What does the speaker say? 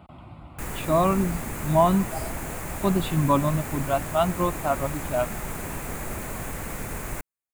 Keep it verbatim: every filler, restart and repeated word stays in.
چارلز مانتز خودش این بالون قدرتمند رو طراحی کرد.